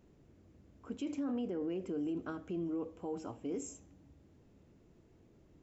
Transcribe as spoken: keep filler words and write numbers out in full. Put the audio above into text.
Could you tell me the way to Lim Ah Pin Road Post Office?